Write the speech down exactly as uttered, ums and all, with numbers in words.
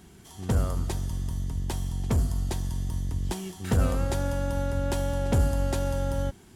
numb. Keep numb.